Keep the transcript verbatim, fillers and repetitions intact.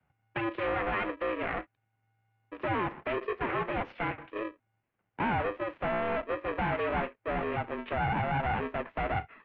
Thank you, I'm glad to be here. Jeff, thank you for having us, Jackie. Oh, this is so, this is already like filling me up with joy. I love it. I'm so excited.